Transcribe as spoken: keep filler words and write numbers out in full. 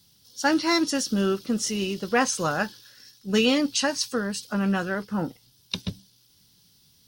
Sometimes this move can see the wrestler land chest first on another opponent.